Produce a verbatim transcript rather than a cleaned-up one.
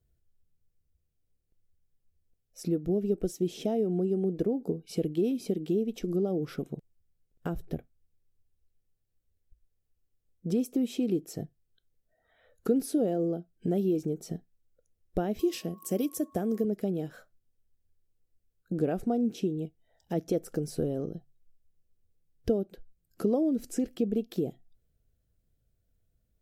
С любовью посвящаю моему другу Сергею Сергеевичу Голоушеву. Автор. Действующие лица. Консуэлла, наездница. По афише царица танго на конях. Граф Манчини, отец Консуэллы. Тот, клоун в цирке Брике.